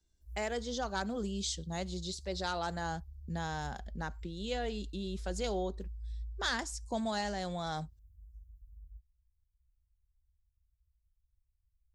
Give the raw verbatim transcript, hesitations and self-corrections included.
era de jogar no lixo, né? De despejar lá na, na, na pia e, e fazer outro. Mas, como ela é uma